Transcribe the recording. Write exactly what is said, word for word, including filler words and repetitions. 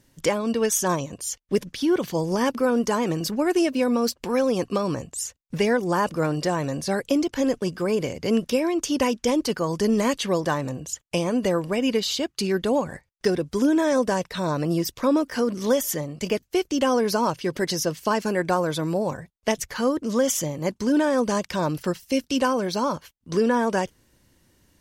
down to a science, with beautiful lab-grown diamonds worthy of your most brilliant moments. Their lab-grown diamonds are independently graded and guaranteed identical to natural diamonds, and they're ready to ship to your door. Go to Blue Nile dot com and use promo code LISTEN to get fifty dollars off your purchase of five hundred dollars or more. That's code LISTEN at Blue Nile dot com for fifty dollars off. Blue Nile dot com.